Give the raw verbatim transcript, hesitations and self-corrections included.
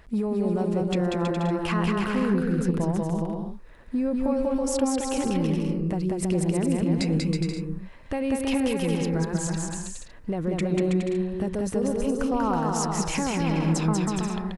Your beloved cat cleaning principal. You poor little starved kitten that he's given everything to, that he's carried in his breast. Never dreamed that those little pink claws could tear a man's heart.